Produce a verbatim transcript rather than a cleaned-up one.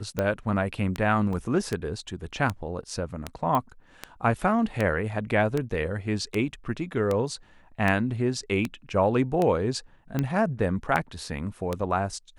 that when I came down with Lycidas to the chapel at seven o'clock, I found Harry had gathered there his eight pretty girls and his eight jolly boys, and had them practicing for the last